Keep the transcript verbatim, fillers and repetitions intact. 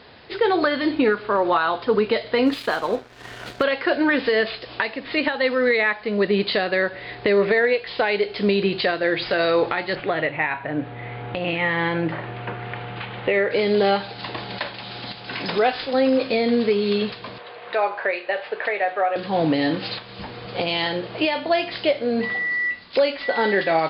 He's going to live in here for a while till we get things settled. But I couldn't resist. I could see how they were reacting with each other. They were very excited to meet each other, so I just let it happen. And they're in the wrestling in the dog crate. That's the crate I brought him home in. And yeah, Blake's getting, Blake's the underdog